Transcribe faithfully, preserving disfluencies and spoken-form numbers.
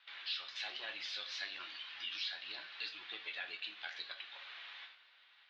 Sortzaileari zor zaion dirusaria ez luke berarekin partekatuko.